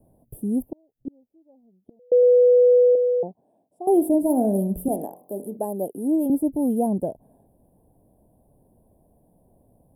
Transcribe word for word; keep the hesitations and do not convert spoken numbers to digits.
皮肤也是个很重要的。鲨鱼身上的鳞片啊，跟一般的鱼鳞是不一样的。